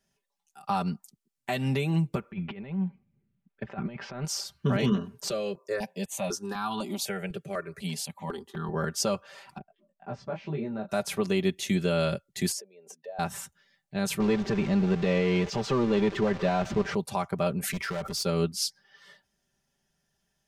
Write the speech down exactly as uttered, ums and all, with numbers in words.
um, ending but beginning, if that makes sense, right? Mm-hmm. So it, it says, now let your servant depart in peace according to your word. So uh, especially in that that's related to the to Simeon's death, and it's related to the end of the day. It's also related to our death, which we'll talk about in future episodes.